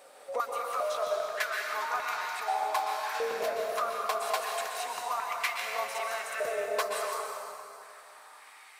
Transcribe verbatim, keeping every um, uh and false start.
Quanti faccia del carico dentro, fanno tutti uguali, non si mette dentro.